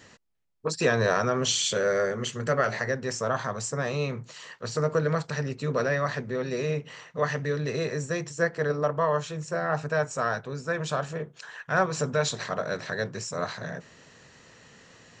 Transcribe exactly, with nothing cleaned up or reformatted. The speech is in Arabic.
بص يعني انا مش مش متابع الحاجات دي صراحه، بس انا ايه، بس انا كل ما افتح اليوتيوب الاقي واحد بيقول لي ايه، واحد بيقول لي ايه ازاي تذاكر ال اربعة وعشرين ساعه في ثلاث ساعات، وازاي مش عارف ايه. انا ما بصدقش الحر- الحاجات دي الصراحه يعني.